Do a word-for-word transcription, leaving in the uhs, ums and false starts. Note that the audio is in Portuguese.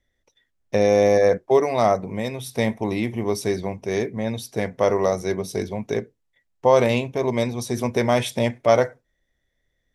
É, por um lado, menos tempo livre vocês vão ter, menos tempo para o lazer vocês vão ter, porém, pelo menos vocês vão ter mais tempo para